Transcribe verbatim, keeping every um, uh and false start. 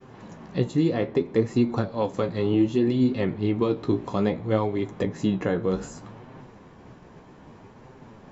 Actually I take taxi quite often and usually am able to connect well with taxi drivers